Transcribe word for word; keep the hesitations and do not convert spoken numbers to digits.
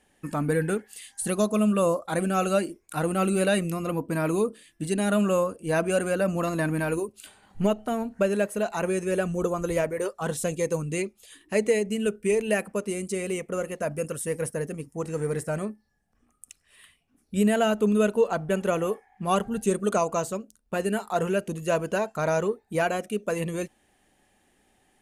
తొంభై రెండు, శ్రీకాకుళంలో అరవై నాలుగు అరవై నాలుగు వేల ఎనిమిది వందల ముప్పై నాలుగు, విజయనగరంలో యాభై ఆరు వేల మూడు వందల ఎనభై నాలుగు, మొత్తం పది లక్షల అరవై ఐదు వేల మూడు వందల యాభై ఏడు అర్హత సంఖ్య అయితే ఉంది. అయితే దీనిలో పేరు లేకపోతే ఏం చేయాలి, ఎప్పటివరకు అయితే అభ్యంతరాలు స్వీకరిస్తారైతే మీకు పూర్తిగా వివరిస్తాను. ఈ నెల తొమ్మిది వరకు అభ్యంతరాలు, మార్పులు చేర్పులకు అవకాశం, పదిన అర్హుల తుది జాబితా ఖరారు, ఏడాదికి పదిహేను వేలు